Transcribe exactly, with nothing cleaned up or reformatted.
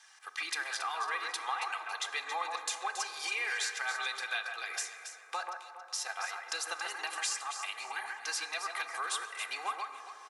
For Peter has already, to my knowledge, been more than twenty years traveling to that place. But, said I, does the man never stop anywhere? Does he never converse with anyone?